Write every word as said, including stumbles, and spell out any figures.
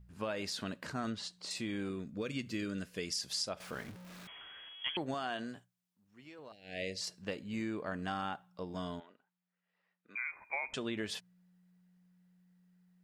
advice when it comes to what do you do in the face of suffering. Number one, realize that you are not alone. Spiritual leaders